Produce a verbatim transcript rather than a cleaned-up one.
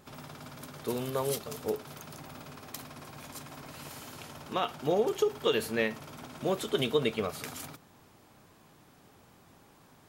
どんなもんかな。おまあもうちょっとですね、もうちょっと煮込んでいきます。